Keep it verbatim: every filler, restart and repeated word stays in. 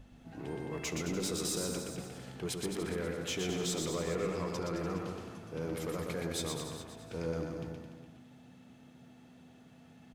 Oh, tremendous, as I said. There was people here cheering us on the way out of the hotel, you know, um, for that game, so... Um,